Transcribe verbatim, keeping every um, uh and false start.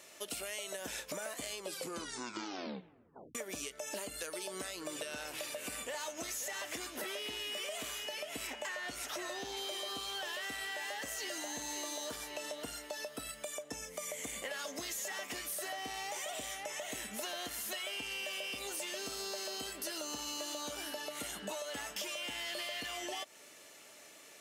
trainer. My aim is perfect. Period, like the reminder. I wish I could be as cool as you, and I wish I could say the things you do, but I can't, and I won't.